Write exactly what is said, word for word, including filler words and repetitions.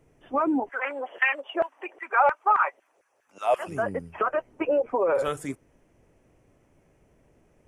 swim or play in the sand, she'll pick to go outside. Lovely. It's, it's not a thing for her. It's not a thing.